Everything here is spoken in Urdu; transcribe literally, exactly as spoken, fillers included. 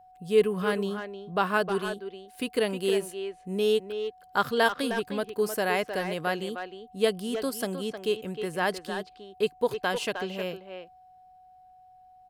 یہ روحانی، بہادری، فکر انگیز، نیک، اخلاقی حکمت کو سرایت کرنے والی یا گیت و سنگیت کے امتزاج کی ایک پختہ شکل ہے۔